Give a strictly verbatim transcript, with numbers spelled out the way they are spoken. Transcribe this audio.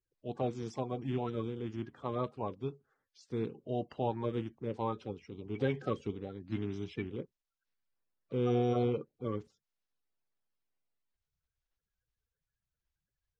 o tarz insanların iyi oynadığıyla ilgili bir kanaat vardı. İşte o puanlara gitmeye falan çalışıyordum. Renk kasıyordum yani günümüzün şeyiyle. Ee, evet.